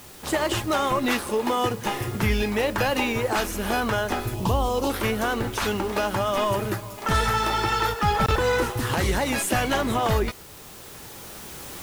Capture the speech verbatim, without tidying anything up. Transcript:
چشمانی خمار دل میبری از همه با رخی همچون بهار هی هی سنم های